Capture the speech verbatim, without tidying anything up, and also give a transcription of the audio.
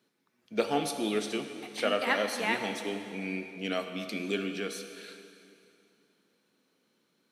The homeschoolers too. Shout out yep, to us. Yep. We homeschool, and you know we can literally just